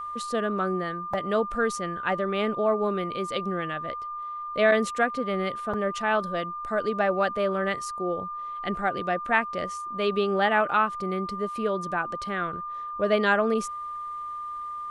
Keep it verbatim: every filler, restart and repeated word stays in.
understood among them that no person, either man or woman, is ignorant of it. They are instructed in it from their childhood, partly by what they learn at school, and partly by practice, they being let out often into the fields about the town, where they not only